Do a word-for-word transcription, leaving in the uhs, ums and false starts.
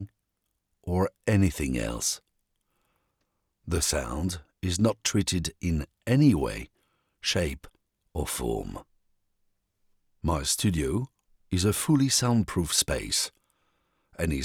or anything else. The sound is not treated in any way, shape or form. My studio is a fully soundproof space and is